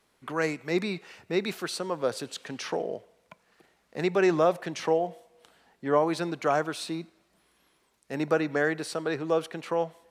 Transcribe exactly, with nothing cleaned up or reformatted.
Great. Maybe, maybe for some of us, it's control. Anybody love control? You're always in the driver's seat. Anybody married to somebody who loves control?